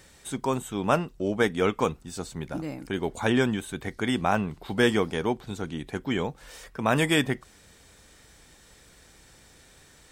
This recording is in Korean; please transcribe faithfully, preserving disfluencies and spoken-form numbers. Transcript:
뉴스 건수만 오백십 건 있었습니다. 네. 그리고 관련 뉴스 댓글이 만 구백여 개로 분석이 됐고요. 그 만여 개의 댓글